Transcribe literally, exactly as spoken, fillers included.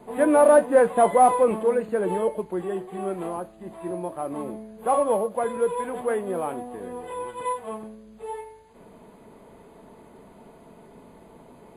Kenara je sa kwa pon tole shele nyo ko pele tino no aski tino mo kanu. Da ko ho kwa le pele ko yin lante.